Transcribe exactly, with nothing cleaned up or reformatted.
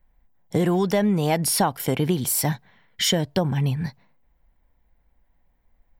Ro dem ned, sakfører Vilse, skjøt dommeren inn.